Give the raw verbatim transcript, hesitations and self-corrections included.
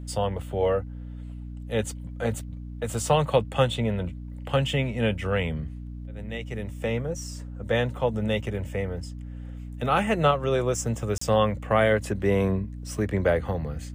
song before. It's it's it's a song called Punching in the Punching in a Dream by The Naked and Famous, a band called The Naked and Famous. And I had not really listened to the song prior to being sleeping bag homeless.